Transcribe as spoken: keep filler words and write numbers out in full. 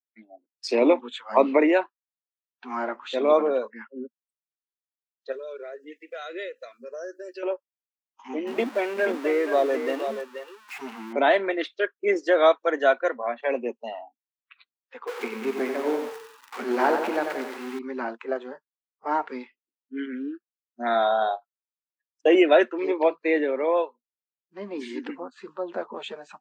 चलो बहुत बढ़िया, तुम्हारा कुछ चलो अब चलो राजनीति पे आ गए तो हम बता देते हैं। चलो इंडिपेंडेंस डे वाले दिन प्राइम मिनिस्टर किस जगह पर जाकर भाषण देते हैं? देखो इंडिपेंडेंस वो लाल किला पे, दिल्ली में लाल किला जो है वहाँ पे। हाँ सही है भाई, तुम भी बहुत तेज हो रहे हो। नहीं नहीं ये तो बहुत सिंपल था क्वेश्चन है, सब